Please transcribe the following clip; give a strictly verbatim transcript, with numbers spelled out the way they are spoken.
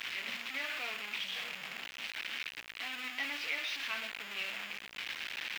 kleurcodes. Um, en als eerste gaan we proberen